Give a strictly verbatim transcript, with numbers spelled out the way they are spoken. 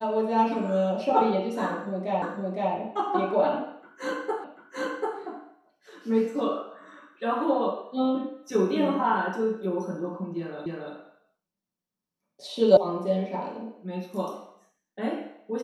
我家什么少爷就想这么干这么干，别管。没错，然后嗯，酒店的话就有很多空间了，是的，房间啥的。没错，哎，我